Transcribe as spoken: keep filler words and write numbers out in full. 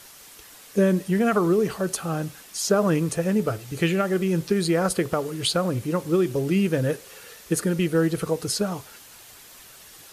then you're going to have a really hard time selling to anybody because you're not going to be enthusiastic about what you're selling. If you don't really believe in it, it's going to be very difficult to sell.